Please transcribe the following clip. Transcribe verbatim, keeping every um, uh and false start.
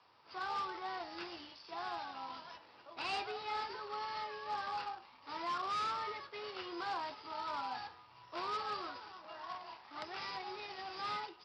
totally sure. Baby, I'm the one you are, and I wanna be much more. Ooh, I really need a light.